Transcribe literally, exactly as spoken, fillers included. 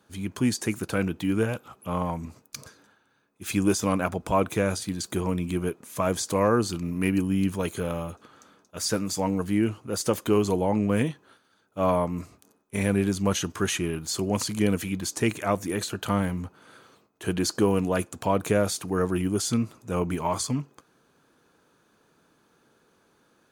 If you could please take the time to do that. Um, if you listen on Apple Podcasts, you just go and you give it five stars and maybe leave like a, a sentence long review. That stuff goes a long way. Um, and it is much appreciated. So once again, if you could just take out the extra time to just go and like the podcast wherever you listen, that would be awesome.